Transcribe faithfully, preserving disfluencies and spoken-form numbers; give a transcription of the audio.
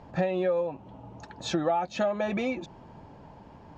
jalapeno sriracha maybe.